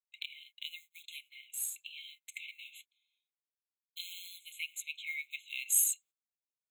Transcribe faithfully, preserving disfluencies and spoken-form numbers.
and, and our real-timeness and kind of all the things we carry with us